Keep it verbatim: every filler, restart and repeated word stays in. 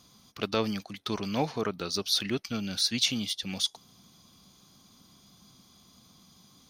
прадавню культуру Новгорода з абсолютною неосвіченістю Московії.